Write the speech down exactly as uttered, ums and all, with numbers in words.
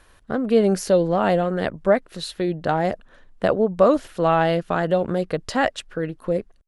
I'm getting so light on that breakfast food diet that we'll both fly if I don't make a touch pretty quick.